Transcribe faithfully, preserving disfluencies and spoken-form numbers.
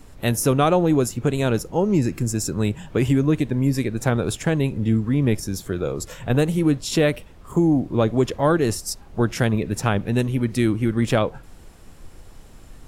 And so not only was he putting out his own music consistently, but he would look at the music at the time that was trending and do remixes for those. And then he would check who, like which artists were trending at the time. And then he would do, he would reach out